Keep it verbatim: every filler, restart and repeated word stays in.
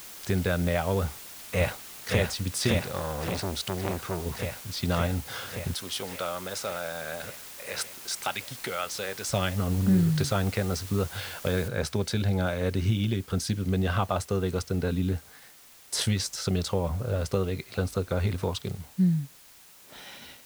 den der nerve af kreativitet ja. og ligesom stole på ja, sin egen ja. intuition. Der er masser af, af strategigørelse af design og mm. design kan og så videre. Og jeg er stor tilhænger af det hele i princippet, men jeg har bare stadigvæk også den der lille twist, som jeg tror er stadigvæk et eller andet sted gør hele forskellen. Mm.